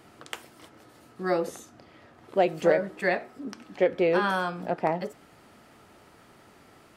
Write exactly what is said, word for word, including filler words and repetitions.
Gross. Like drip? Drip. Drip dudes? Um, okay. It's